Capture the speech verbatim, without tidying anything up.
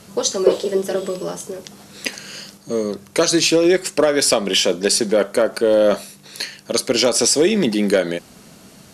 коштами, які він заробив власне? Каждый человек вправе сам решать для себя, как распоряжаться своими деньгами.